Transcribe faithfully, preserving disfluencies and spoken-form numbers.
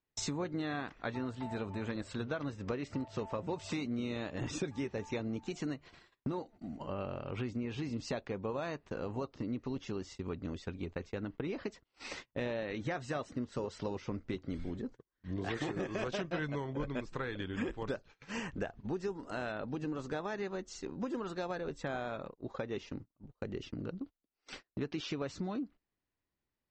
Сегодня один из лидеров движения «Солидарность» Борис Немцов, а вовсе не Сергей и Татьяна Никитины. Ну, жизнь и жизнь, всякое бывает. Вот не получилось сегодня у Сергея и Татьяны приехать. Я взял с Немцова слово, что он петь не будет. Ну зачем, зачем перед Новым годом настроение людям портить? Да, да. Будем, будем разговаривать, будем разговаривать о уходящем, уходящем году. две тысячи восьмой.